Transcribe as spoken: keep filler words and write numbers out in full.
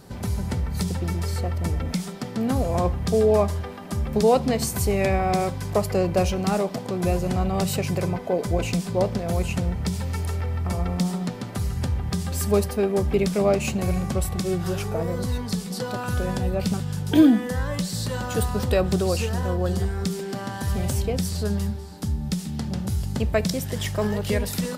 сто пятьдесят, ну, по плотности просто даже на руку, когда наносишь дермакол, очень плотный, очень э, свойства его перекрывающие, наверное, просто будут зашкаливать. Так что я, наверное, чувствую, что я буду очень довольна этими средствами. И по кисточкам, вот я